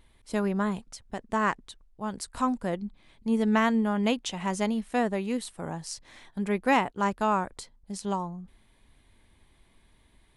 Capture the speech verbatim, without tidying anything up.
So we might, but that, once conquered, neither man nor nature has any further use for us, and regret, like art, is long.